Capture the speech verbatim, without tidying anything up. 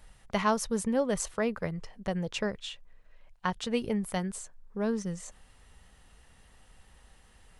The house was no less fragrant than the church. After the incense, roses.